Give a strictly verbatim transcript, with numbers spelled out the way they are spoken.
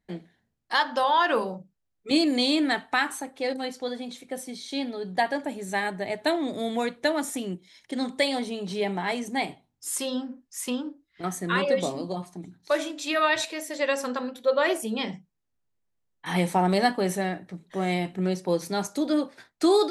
Adoro! Menina, passa que eu e meu esposo a gente fica assistindo, dá tanta risada. É tão um humor tão assim que não tem hoje em dia mais, né? Sim, sim. Nossa, é Ai, muito bom, eu hoje, gosto também. hoje em dia eu acho que essa geração tá muito dodóizinha. Ah, eu falo a mesma coisa pro, pro, é, pro meu esposo. Nossa, tudo, tudo